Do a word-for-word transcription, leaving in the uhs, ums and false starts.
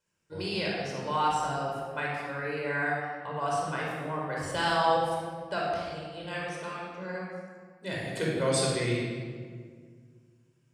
For me, it was a loss of my career, a loss of my former self, the pain I was going through. Yeah, it could also be